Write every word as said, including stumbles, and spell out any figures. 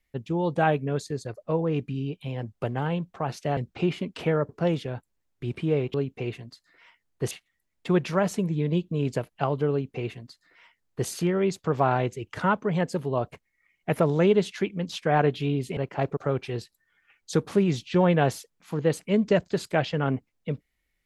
the dual diagnosis of O A B and benign prostatic patient care aplasia, B P H, patients, this, to addressing the unique needs of elderly patients. The series provides a comprehensive look at the latest treatment strategies and approaches. So please join us for this in-depth discussion on